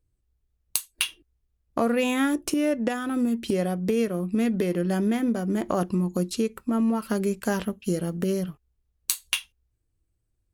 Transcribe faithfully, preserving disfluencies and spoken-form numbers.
Oringa tye dano me pyera abiro me bedo lamemba me ot moko cik ma mwakagi kato pyera abiro.